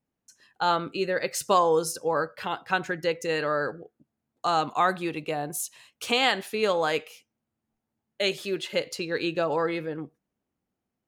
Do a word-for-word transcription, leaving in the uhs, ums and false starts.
um, either exposed or co- contradicted or um, argued against can feel like a huge hit to your ego, or even